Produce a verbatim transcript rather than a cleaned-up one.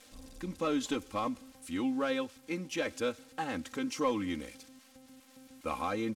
composed of pump, fuel rail, injector and control unit. The high